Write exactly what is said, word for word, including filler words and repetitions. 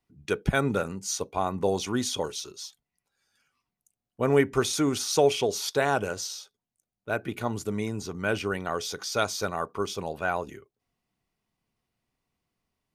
dependence upon those resources. When we pursue social status, that becomes the means of measuring our success and our personal value.